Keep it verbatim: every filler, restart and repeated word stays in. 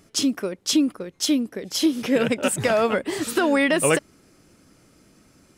Cinco, cinco, cinco, cinco. Like, just go over. It's the weirdest. Like